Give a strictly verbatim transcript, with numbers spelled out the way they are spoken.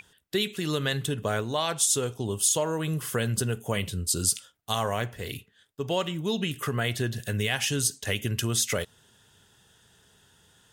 Deeply lamented by a large circle of sorrowing friends and acquaintances, R I P The body will be cremated and the ashes taken to Australia.